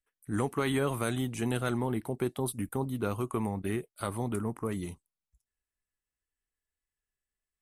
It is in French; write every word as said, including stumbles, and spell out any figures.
L'employeur valide généralement les compétences du candidat recommandé avant de l'employer.